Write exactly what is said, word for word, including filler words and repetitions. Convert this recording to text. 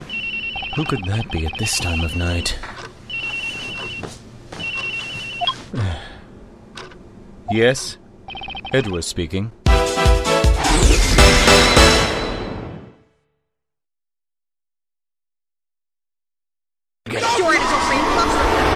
Who could that be at this time of night? Yes? Edward speaking.